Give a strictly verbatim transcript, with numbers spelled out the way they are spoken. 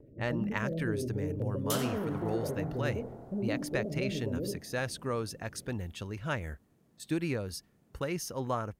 and actors demand more money for the roles they play, the expectation of success grows exponentially higher. Studios place a lot of